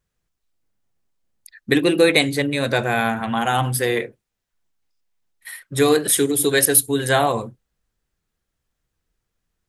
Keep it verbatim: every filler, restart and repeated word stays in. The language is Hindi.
बिल्कुल कोई टेंशन नहीं होता था। हम आराम से, जो शुरू सुबह से स्कूल जाओ।